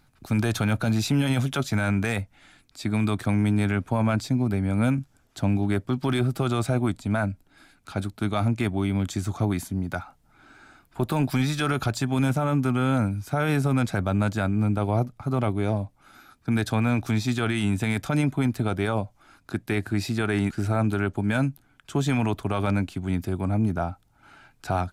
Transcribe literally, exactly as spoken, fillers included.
군대 전역한 지 십 년이 훌쩍 지났는데 지금도 경민이를 포함한 친구 네 명은 전국에 뿔뿔이 흩어져 살고 있지만 가족들과 함께 모임을 지속하고 있습니다. 보통 군 시절을 같이 보낸 사람들은 사회에서는 잘 만나지 않는다고 하, 하더라고요. 근데 저는 군 시절이 인생의 터닝포인트가 되어 그때 그 시절의 그 사람들을 보면 초심으로 돌아가는 기분이 들곤 합니다. 자,